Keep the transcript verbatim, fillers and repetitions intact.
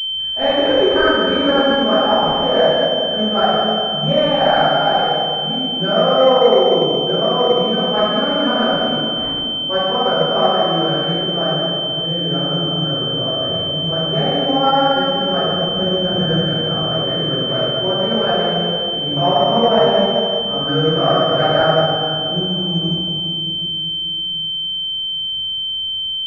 And if you come to me, you're going to be like, oh shit. And he's like, yeah, like, no, no, you know, like, you don't even know what I mean. Like, what the fuck are you doing? And he's like, dude, I'm, I'm really sorry. He's like, yeah, you are. And he's like, please come here and come. Like, anyways, like, for me away, you call me away. I'm really sorry, but I got it.